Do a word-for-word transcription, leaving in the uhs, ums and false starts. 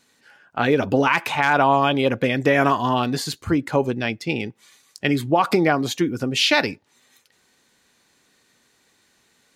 Uh, he had a black hat on. He had a bandana on. This is pre-COVID nineteen. And he's walking down the street with a machete.